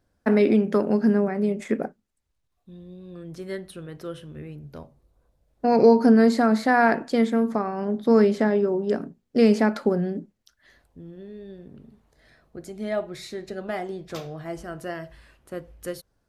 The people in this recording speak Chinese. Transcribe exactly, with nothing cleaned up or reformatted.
还没运动，我可能晚点去吧。嗯，你今天准备做什么运动？我我可能想下健身房做一下有氧，练一下臀。嗯，我今天要不是这个麦粒肿，我还想再再再